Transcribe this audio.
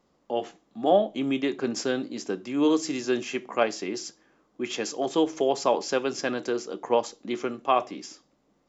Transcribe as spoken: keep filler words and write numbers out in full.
Of more immediate concern is the dual citizenship crisis, which has also forced out seven senators across different parties.